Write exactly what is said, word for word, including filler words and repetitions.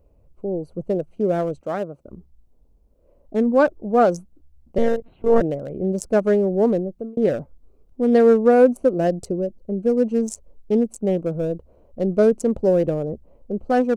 fools within a few hours' drive of them. And what was there extraordinary in discovering a woman at the Mere, when there were roads that led to it, and villages in its neighborhood, and boats employed on it, and pleasure